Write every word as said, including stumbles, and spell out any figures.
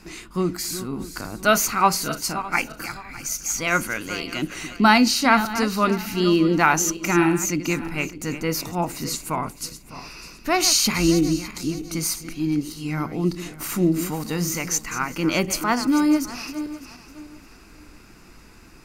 Rücksucher, das Haus wird zur Reitgeist, sehr verlegen. Man schaffte von Wien das ganze Gepäck des Hofes fort. Wahrscheinlich gibt es binnen hier und fünf oder sechs Tagen etwas Neues.